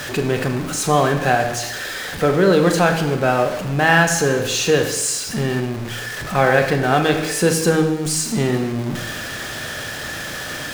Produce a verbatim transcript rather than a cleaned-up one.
could make a small impact. But really, we're talking about massive shifts in our economic systems, in